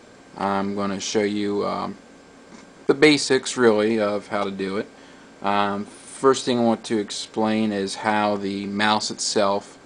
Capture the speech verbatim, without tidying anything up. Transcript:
I'm going to show you um, the basics really of how to do it. Um, first thing I want to explain is how the mouse itself